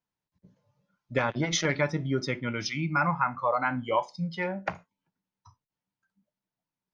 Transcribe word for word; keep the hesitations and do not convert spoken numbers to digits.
در یک شرکت بیوتکنولوژی من و همکارانم یافتیم که